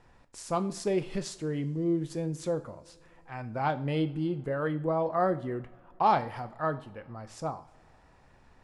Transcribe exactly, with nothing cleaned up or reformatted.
Some say history moves in circles, and that may be very well argued. I have argued it myself.